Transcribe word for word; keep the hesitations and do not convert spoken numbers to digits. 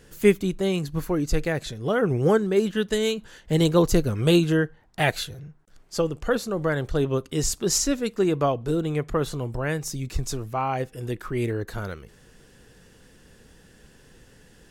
fifty things before you take action. Learn one major thing and then go take a major action. So the personal branding playbook is specifically about building your personal brand so you can survive in the creator economy.